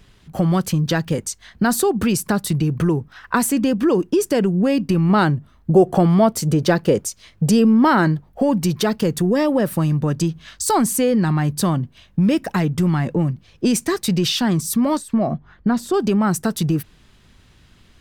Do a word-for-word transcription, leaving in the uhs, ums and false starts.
comot im jacket. Na so breeze start to dey blow. As e dey blow, instead wey the man go comot the jacket, the man hold the jacket well well for him body. Sun say na my turn, make I do my own. E start to dey shine small small. Na so the man start to dey